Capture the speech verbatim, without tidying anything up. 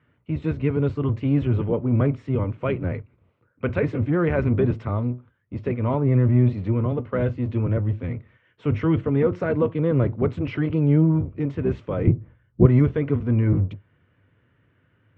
He's just giving us little teasers of what we might see on Fight Night. But Tyson Fury hasn't bit his tongue. He's taking all the interviews. He's doing all the press. He's doing everything. So, Truth, from the outside looking in, like, what's intriguing you into this fight? What do you think of the new